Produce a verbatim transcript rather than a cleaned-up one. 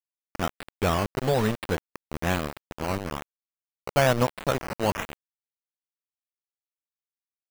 Cigars are more interesting now, I like. They are not so swashy.